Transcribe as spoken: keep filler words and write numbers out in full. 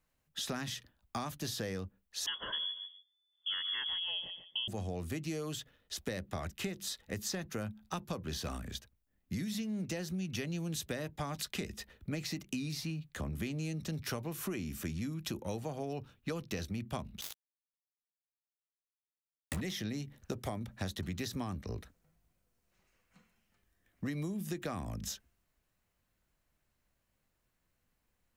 slash after sale overhaul videos, spare part kits, et cetera are publicized. Using Desmi Genuine Spare Parts Kit makes it easy, convenient and trouble-free for you to overhaul your Desmi pumps. Initially, the pump has to be dismantled. Remove the guards.